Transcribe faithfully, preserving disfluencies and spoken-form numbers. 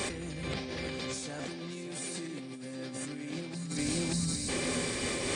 Seven years to every